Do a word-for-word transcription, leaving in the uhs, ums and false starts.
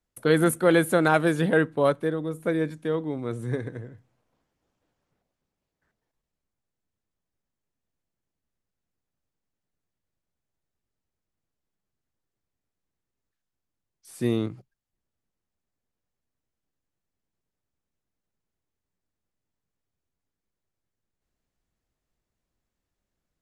Coisas colecionáveis de Harry Potter, eu gostaria de ter algumas. Sim.